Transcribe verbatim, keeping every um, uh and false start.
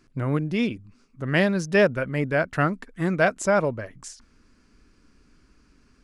No, indeed. The man is dead that made that trunk and that saddlebags.